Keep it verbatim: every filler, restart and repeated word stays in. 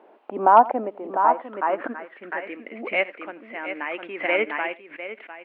Die Marke mit den Marke drei Streifen ist hinter dem U S-Konzern Nike weltweit